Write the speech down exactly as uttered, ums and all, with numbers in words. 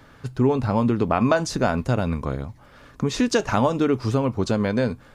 들어온 당원들도 만만치가 않다라는 거예요. 그럼 실제 당원들을 구성을 보자면은